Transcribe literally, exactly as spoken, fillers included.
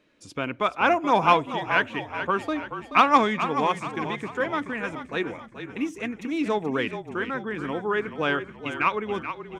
suspended. But I don't know how huge, actually, personally, I don't know how huge of a loss it's going to be because Draymond Green hasn't played well. And he's and to me, he's overrated. Draymond Green is an overrated player. He's not what he was.